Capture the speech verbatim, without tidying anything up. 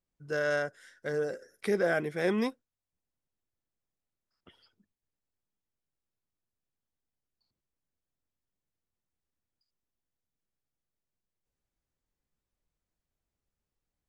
ده آه، كده يعني فاهمني.